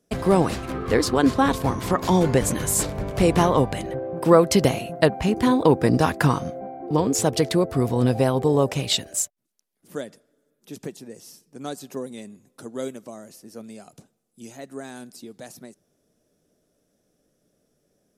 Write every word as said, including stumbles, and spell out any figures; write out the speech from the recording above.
Growing, there's one platform for all business. PayPal Open. Grow today at paypal open dot com. Loans subject to approval in available locations. Fred, just picture this. The nights are drawing in. Coronavirus is on the up. You head round to your best mate.